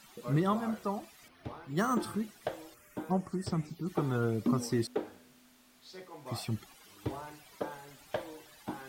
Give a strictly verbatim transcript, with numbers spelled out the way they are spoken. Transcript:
Mais en même temps, il y a un truc en plus, un petit peu comme euh, quand c'est...